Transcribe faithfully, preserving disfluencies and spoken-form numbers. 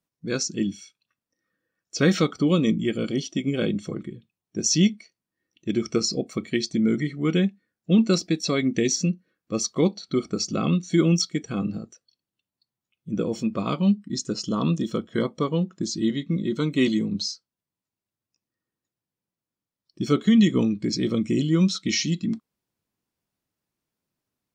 Vers elf. Zwei Faktoren in ihrer richtigen Reihenfolge. Der Sieg, der durch das Opfer Christi möglich wurde, und das Bezeugen dessen, was Gott durch das Lamm für uns getan hat. In der Offenbarung ist das Lamm die Verkörperung des ewigen Evangeliums. Die Verkündigung des Evangeliums geschieht im